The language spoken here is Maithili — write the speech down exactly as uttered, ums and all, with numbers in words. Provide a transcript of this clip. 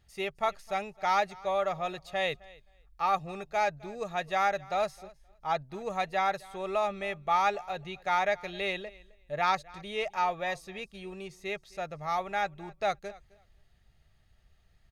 शेफक सङ्ग काज कऽ रहल छथि आ हुनका दू हजार दस आ दू हजार सोलहमे बाल अधिकारक लेल राष्ट्रीय आ वैश्विक यूनिसेफ सद्भावना दूतक